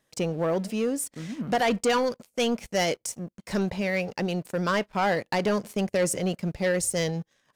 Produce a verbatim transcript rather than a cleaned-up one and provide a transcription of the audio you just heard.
worldviews, mm-hmm. but I don't think that comparing, I mean, for my part, I don't think there's any comparison